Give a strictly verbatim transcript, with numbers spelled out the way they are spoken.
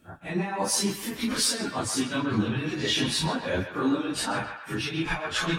And now save fifty percent on Sleep Number limited edition smart bed for a limited time. Virginia Power twenty